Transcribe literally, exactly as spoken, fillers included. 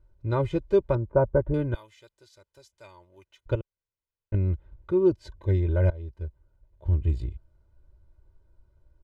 نو شیتھ تہٕ پنژاہ پٮ۪ٹھ نو شیتھ تہٕ ستَس تام وُچھ کلائیوَن کۭژ گٔیہِ لڑایہِ تہٕ خونریزی۔